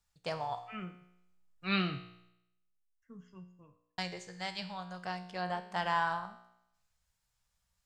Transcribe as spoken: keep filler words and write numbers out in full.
いてもうん。うん。そうそうそう。ないですね、日本の環境だったら。